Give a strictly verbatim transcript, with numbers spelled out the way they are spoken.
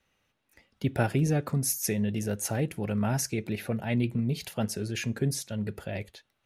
Die Pariser Kunstszene dieser Zeit wurde maßgeblich von einigen nicht-französischen Künstlern geprägt.